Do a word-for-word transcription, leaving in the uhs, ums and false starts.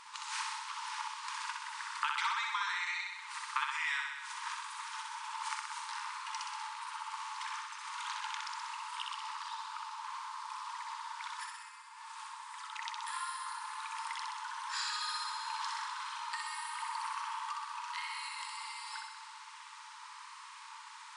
I'm coming, my lady. I'm here.